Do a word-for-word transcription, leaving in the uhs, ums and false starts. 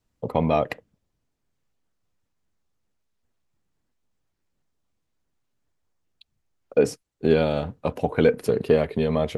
I'll come back. It's yeah, apocalyptic. Yeah, can you imagine?